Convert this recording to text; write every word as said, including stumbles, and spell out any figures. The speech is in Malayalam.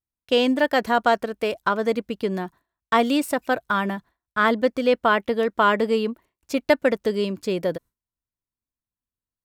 കേന്ദ്രകഥാപാത്രത്തെ അവതരിപ്പിക്കുന്ന അലി സഫർ ആണ് ആൽബത്തിലെ പാട്ടുകൾ പാടുകയും ചിട്ടപ്പെടുത്തുകയും ചെയ്തത്.